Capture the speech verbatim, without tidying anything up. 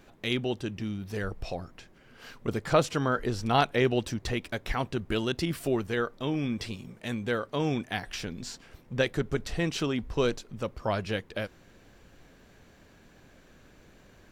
able to do their part, where the customer is not able to take accountability for their own team and their own actions that could potentially put the project at